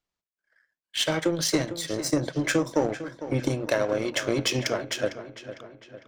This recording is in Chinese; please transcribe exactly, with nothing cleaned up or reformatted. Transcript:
沙中线全线通车后，预定改为垂直转乘。